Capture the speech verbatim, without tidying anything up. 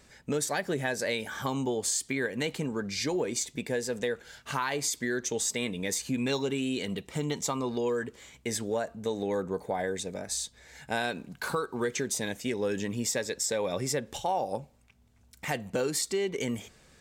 most likely has a humble spirit, and they can rejoice because of their high spiritual standing, as humility and dependence on the Lord is what the Lord requires of us. Um, Kurt Richardson, a theologian, he says it so well. He said, Paul had boasted in